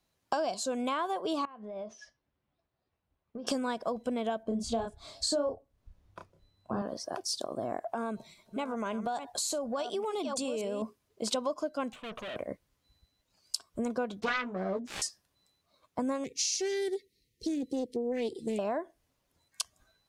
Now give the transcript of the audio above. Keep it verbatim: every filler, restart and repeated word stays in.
Okay, so now that we have this, we can like open it up and stuff. So why is that still there? Um, never mind. But so what you want to do is double click on Torque, and then go to Downloads, and then it should pop up right there.